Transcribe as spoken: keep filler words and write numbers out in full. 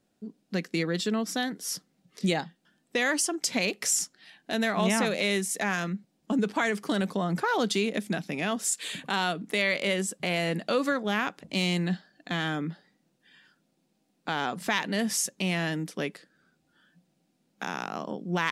like the original sense. Yeah. There are some takes, and there also yeah. is, um, on the part of clinical oncology, if nothing else, uh, there is an overlap in um, uh, fatness and like uh, la-